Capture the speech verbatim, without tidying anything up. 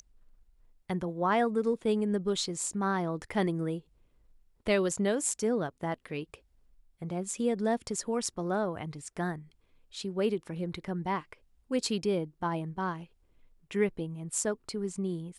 And the wild little thing in the bushes smiled cunningly. There was no still up that creek, and as he had left his horse below and his gun, she waited for him to come back, which he did by and by, dripping and soaked to his knees.